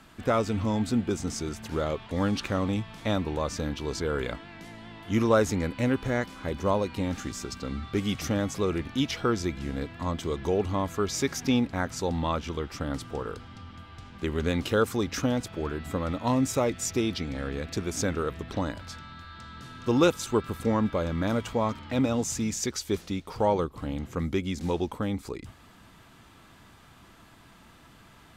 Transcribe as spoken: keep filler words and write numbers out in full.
two thousand homes and businesses throughout Orange County and the Los Angeles area. Utilizing an Enerpac hydraulic gantry system, Biggie transloaded each Herzig unit onto a Goldhofer sixteen axle modular transporter. They were then carefully transported from an on-site staging area to the center of the plant. The lifts were performed by a Manitowoc M L C six fifty crawler crane from Biggie's mobile crane fleet.